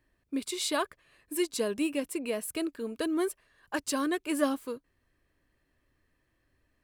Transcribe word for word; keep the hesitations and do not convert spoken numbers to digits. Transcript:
مےٚ چھ شک ز جلدی گژھِ گیس کین قیمتن منٛز اچانک اضافہٕ۔